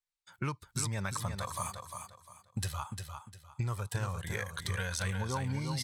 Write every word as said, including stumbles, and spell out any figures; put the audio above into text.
lub zmiana kwantowa. Dwa. Nowe teorie, które zajmują miejsce